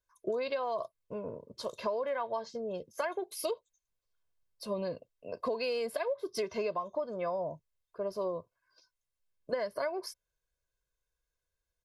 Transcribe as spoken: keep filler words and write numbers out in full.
오히려 음, 저 겨울이라고 하시니 쌀국수? 저는 거기 쌀국수집 되게 많거든요. 그래서 네, 쌀국수